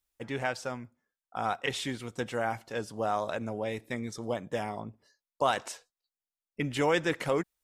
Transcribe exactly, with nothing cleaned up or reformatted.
I do have some uh, issues with the draft as well and the way things went down, but enjoyed the coach